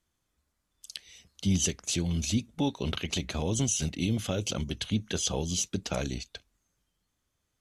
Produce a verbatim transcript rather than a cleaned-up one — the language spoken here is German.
Die Sektionen Siegburg und Recklinghausen sind ebenfalls am Betrieb des Hauses beteiligt.